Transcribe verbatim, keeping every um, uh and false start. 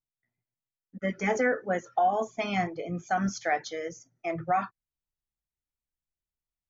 The desert was all sand in some stretches, and rocky